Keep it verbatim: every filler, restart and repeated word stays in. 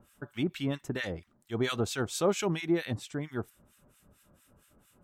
V P N today. You'll be able to surf social media and stream your